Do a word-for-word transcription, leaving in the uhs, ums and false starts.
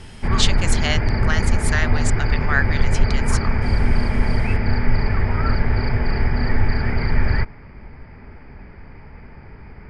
He shook his head, glancing sideways up at Margaret as he did so.